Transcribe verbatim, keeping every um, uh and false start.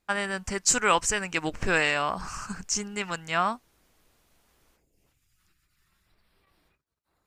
안에는 대출을 없애는 게 목표예요. 진님은요?